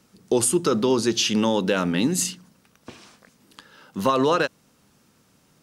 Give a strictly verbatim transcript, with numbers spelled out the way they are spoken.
o sută douăzeci și nouă de amenzi, valoarea